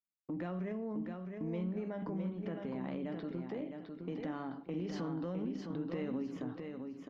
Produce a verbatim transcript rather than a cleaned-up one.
Gaur egun, mendi mankomunitatea eratu dute eta Elizondon dute egoitza.